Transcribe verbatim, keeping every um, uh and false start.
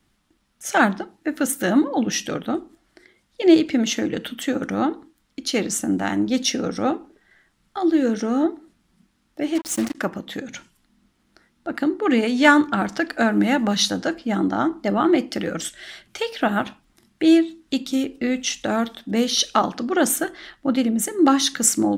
Sardım ve fıstığımı oluşturdum. Yine ipimi şöyle tutuyorum. İçerisinden geçiyorum. Alıyorum ve hepsini kapatıyorum. Bakın buraya yan artık örmeye başladık. Yandan devam ettiriyoruz. Tekrar bir, iki, üç, dört, beş, altı. Burası modelimizin baş kısmı